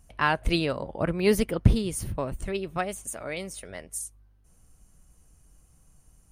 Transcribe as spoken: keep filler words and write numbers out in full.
a trio or musical piece for three voices or instruments.